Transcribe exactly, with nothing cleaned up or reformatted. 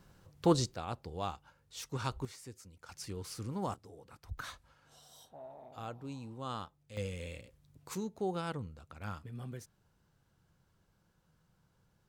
閉じた後は宿泊施設に活用するのはどうだとか、あるいは、えー、空港があるんだから